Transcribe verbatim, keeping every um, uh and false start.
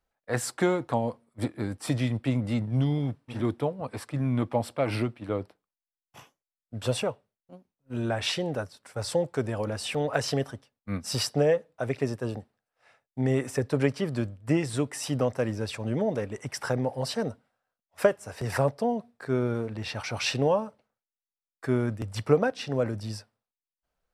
Est-ce que quand Xi Jinping dit « nous pilotons », est-ce qu'il ne pense pas « je pilote » ? Bien sûr. La Chine n'a de toute façon que des relations asymétriques, mm. si ce n'est avec les États-Unis. Mais cet objectif de désoccidentalisation du monde, elle est extrêmement ancienne. En fait, ça fait vingt ans que les chercheurs chinois, que des diplomates chinois le disent.